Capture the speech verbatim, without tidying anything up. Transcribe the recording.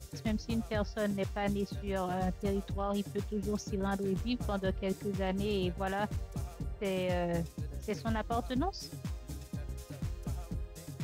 Même si une personne n'est pas née sur un territoire, il peut toujours s'y rendre et vivre pendant quelques années. Et voilà, c'est, euh, c'est son appartenance.